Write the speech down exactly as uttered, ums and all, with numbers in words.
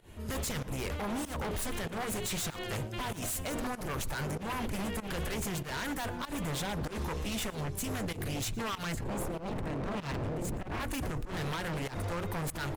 Decembrie o mie opt sute nouăzeci și șapte, Paris. Edmond Rostand nu a împlinit încă treizeci de ani, dar are deja doi copii și o mulțime de griji. Nu a mai scos nimic de doi ani. Disperat îi propune marelui actor Constant